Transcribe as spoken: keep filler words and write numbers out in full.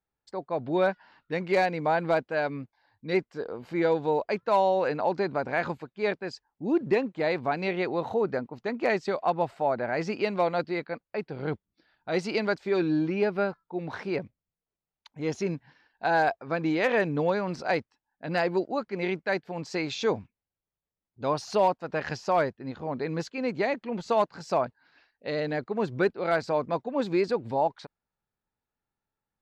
Stokkabo, dink jy aan die man wat um, net vir jou wil uithaal en altyd wat reg of verkeerd is? Hoe dink jy wanneer jy oor God dink? Of dink jy hy is jou Abba Vader? Hy is die een waarna toe jy kan uitroep. Hy is die een wat vir jou lewe kom gee. Jy sien, uh, want die Here nooi ons uit en hy wil ook in hierdie tyd vir ons sê, "Sjoe, daar's saad wat hy gesaai het in die grond en miskien het jy 'n klomp saad gesaai. En uh, kom ons bid oor hy saad, maar kom ons wees ook waaksaam.